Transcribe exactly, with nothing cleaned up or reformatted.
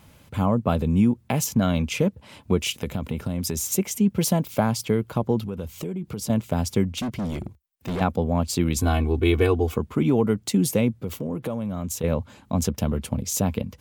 powered by the new S nine chip, which the company claims is sixty percent faster, coupled with a thirty percent faster G P U. The Apple Watch Series nine will be available for pre-order Tuesday before going on sale on September twenty-second.